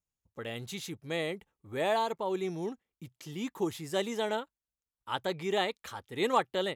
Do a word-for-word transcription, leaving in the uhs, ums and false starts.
कपड्यांची शिपमेंट वेळार पावली म्हूण इतली खोशी जाली जाणा, आतां गिरायक खात्रेन वाडटलें.